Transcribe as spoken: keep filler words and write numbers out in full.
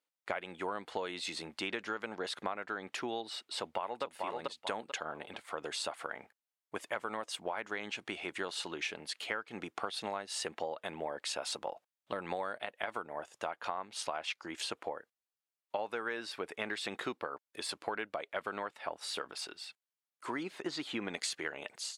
guiding your employees using data-driven risk monitoring tools so bottled-up feelings don't turn into further suffering. With Evernorth's wide range of behavioral solutions, care can be personalized, simple, and more accessible. Learn more at evernorth.com slash grief support. All There Is with Anderson Cooper is supported by Evernorth Health Services. Grief is a human experience.